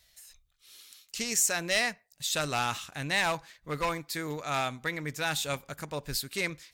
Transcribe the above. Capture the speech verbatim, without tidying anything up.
Ki saneh shalach. And now we're going to um, bring a midrash of a couple of pesukim